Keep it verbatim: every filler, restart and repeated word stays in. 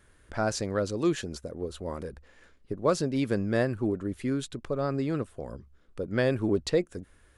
passing resolutions that was wanted. It wasn't even men who would refuse to put on the uniform, but men who would take the